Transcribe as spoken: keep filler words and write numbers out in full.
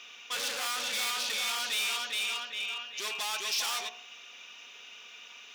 जो बादशाह